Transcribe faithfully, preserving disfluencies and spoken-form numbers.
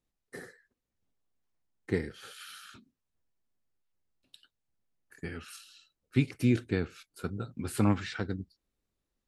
كاف. كاف. في كتير كاف تصدق، بس انا مفيش حاجه دي.